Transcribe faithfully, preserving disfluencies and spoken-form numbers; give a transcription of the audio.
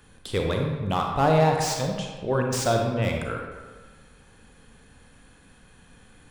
Killing not by accident or in sudden anger.